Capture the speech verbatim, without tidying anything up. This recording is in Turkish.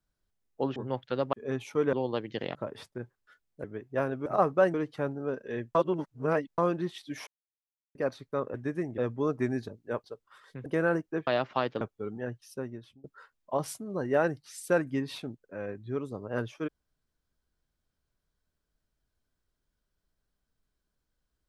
oluşum noktada e, şöyle olabilir yani. İşte tabii yani böyle, abi ben böyle kendime e, daha önce hiç düşün gerçekten dediğin gibi bunu deneyeceğim, yapacağım. Hı. Genellikle bayağı faydalı yapıyorum yani kişisel gelişimde. Aslında yani kişisel gelişim e, diyoruz ama yani şöyle